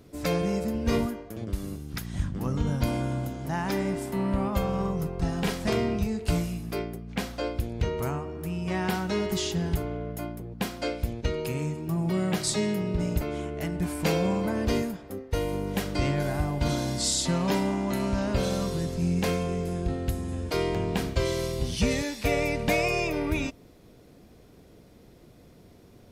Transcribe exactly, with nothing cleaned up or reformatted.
Not even knowing what love life were all about. Then you came, you brought me out of the shell. You gave my world to me, and before I knew, there I was, so in love with you. You